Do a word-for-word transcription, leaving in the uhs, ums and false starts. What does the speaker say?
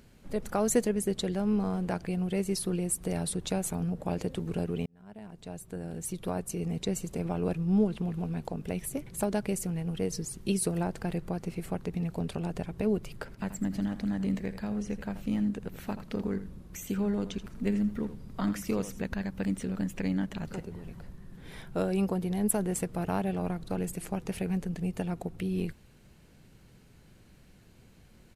Drept cauze trebuie să celăm dacă enurezisul este asociat sau nu cu alte tulburări urinare. Această situație necesită evaluări mult, mult, mult mai complexe, sau dacă este un enurezus izolat care poate fi foarte bine controlat terapeutic. Ați menționat una dintre cauze ca fiind factorul psihologic, de exemplu anxios, plecarea părinților în străinătate. Categoric. Incontinența de separare la ora actuală este foarte frecvent întâlnită la copii